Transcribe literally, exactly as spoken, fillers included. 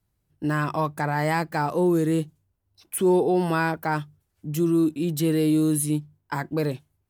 na ọkara ya ka o were tụọ ụmụaka jụrụ ijere ya ozi akpịrị.